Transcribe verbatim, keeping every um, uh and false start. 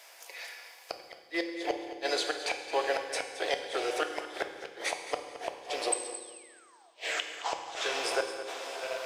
And is we're going to answer the three questions of questions that